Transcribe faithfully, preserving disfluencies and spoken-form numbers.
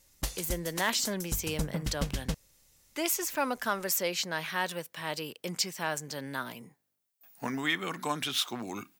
is in the National Museum in Dublin. This is from a conversation I had with Paddy in two thousand nine. When we were going to school,